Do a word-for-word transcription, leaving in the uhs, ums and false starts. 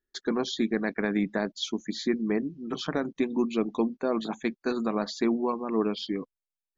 que no siguen acreditats suficientment no seran tinguts en compte als efectes de la seua valoració.